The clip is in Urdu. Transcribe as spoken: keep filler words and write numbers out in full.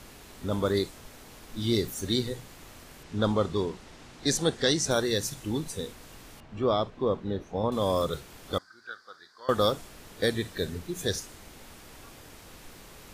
نمبر ایک، یہ فری ہے۔ نمبر دو، اس میں کئی سارے ایسے ٹولز ہیں جو آپ کو اپنے فون اور کمپیوٹر پر ریکارڈ اور ایڈٹ کرنے کی فیسلٹی